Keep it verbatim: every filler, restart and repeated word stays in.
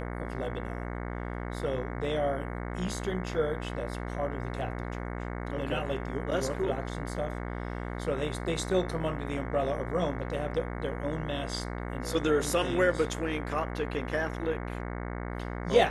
of Lebanon. So they are Eastern Church that's part of the Catholic Church. Okay. They're not like the, the Orthodox cool. and stuff. So they they still come under the umbrella of Rome, but they have their, their own mass. And their so they're somewhere things. between Coptic and Catholic? Yeah.